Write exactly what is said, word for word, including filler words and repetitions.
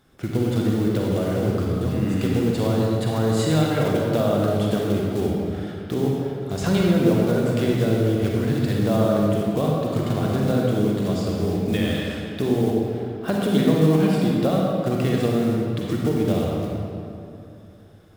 불법을 저지르고 있다고 말을 하고 있거든요. 국회법이 정하는 시한을 어렵다는 주장도 있고, 또 상임위원 명단을 국회의장이 배부를 해도 된다는 쪽과 또 그렇게 하면 안 된다는 쪽으로 또 맞서고, 네. 또 한쪽 일방적으로 할 수도 있다, 그렇게 해서는 또 불법이다.